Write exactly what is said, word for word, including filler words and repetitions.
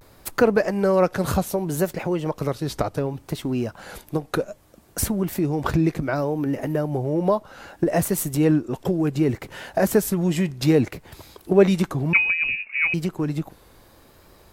فكر بانه راه كان خاصهم بزاف د الحوايج ما قدرتيش تعطيهم حتى شويه. دونك سول فيهم، خليك معاهم، لانهم هما الاساس ديال القوه ديالك، اساس الوجود ديالك. والديك هما والديك والديك